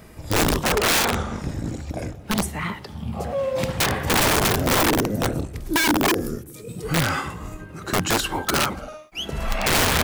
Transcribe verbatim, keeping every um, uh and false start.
What is that? The kid just woke up.